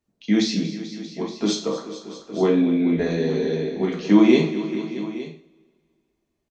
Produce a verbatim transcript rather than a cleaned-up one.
كيو سي والتستر وال والكيو اي